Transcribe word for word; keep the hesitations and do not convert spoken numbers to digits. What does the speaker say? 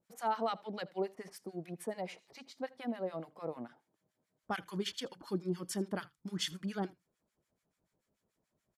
dosáhla podle policistů více než tři čtvrtě milionu korun. Parkoviště obchodního centra. Muž v bílém